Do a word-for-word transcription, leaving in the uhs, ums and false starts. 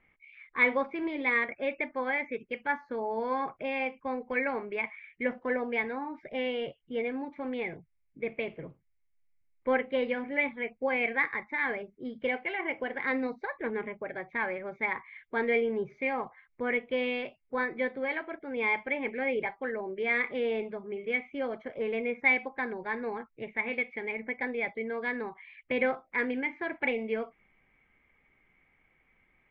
Algo similar, eh, te puedo decir que pasó eh, con Colombia. Los colombianos eh, tienen mucho miedo de Petro, porque ellos les recuerda a Chávez y creo que les recuerda a nosotros, nos recuerda a Chávez, o sea, cuando él inició, porque cuando yo tuve la oportunidad, por ejemplo, de ir a Colombia en dos mil dieciocho, él en esa época no ganó, esas elecciones él fue candidato y no ganó, pero a mí me sorprendió